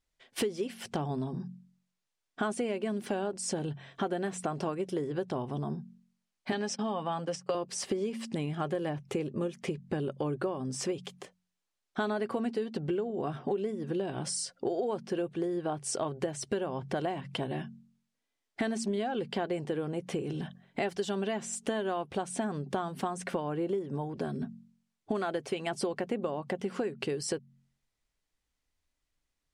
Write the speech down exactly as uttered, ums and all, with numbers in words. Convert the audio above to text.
Förgifta honom. Hans egen födsel hade nästan tagit livet av honom. Hennes havandeskapsförgiftning hade lett till multipel organsvikt. Han hade kommit ut blå och livlös och återupplivats av desperata läkare. Hennes mjölk hade inte runnit till eftersom rester av placentan fanns kvar i livmodern. Hon hade tvingats åka tillbaka till sjukhuset